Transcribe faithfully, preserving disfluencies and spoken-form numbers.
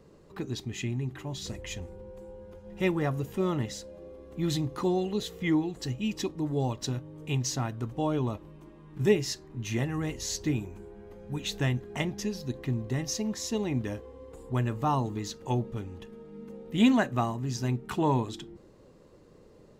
Look at this machine in cross section. Here we have the furnace, using coal as fuel to heat up the water inside the boiler. This generates steam, which then enters the condensing cylinder when a valve is opened. The inlet valve is then closed.